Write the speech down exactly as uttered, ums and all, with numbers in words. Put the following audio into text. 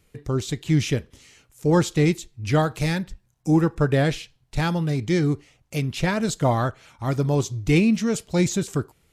persecution. Four states, Jharkhand, Uttar Pradesh, Tamil Nadu, and Chhattisgarh, are the most dangerous places for